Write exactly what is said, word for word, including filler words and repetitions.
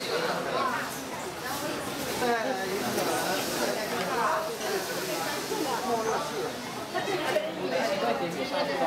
在那个冒热气。